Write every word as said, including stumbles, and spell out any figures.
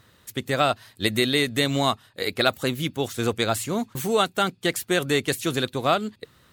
respectera les délais d'un mois qu'elle a prévus pour ces opérations. Vous, en tant qu'expert des questions électorales,